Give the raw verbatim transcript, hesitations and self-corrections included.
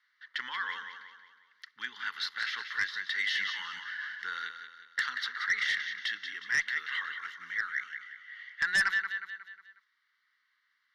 Tomorrow, we will have a special presentation on the consecration to the Immaculate Heart of Mary. And then,